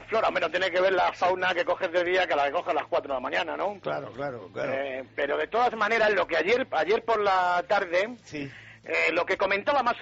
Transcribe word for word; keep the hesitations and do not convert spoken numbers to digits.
flora, menos tiene que ver la fauna que coges de día que la que coges a las cuatro de la mañana, ¿no? Claro, claro, claro. Eh, pero de todas maneras, lo que ayer ayer por la tarde, sí. eh, lo que comentaba más